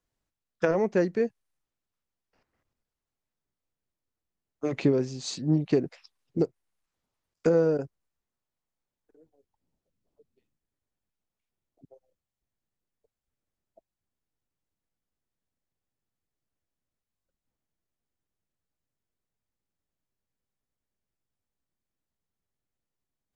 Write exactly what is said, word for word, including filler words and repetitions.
Carrément, t'es hypé? Ok, vas-y, c'est nickel. Non, euh,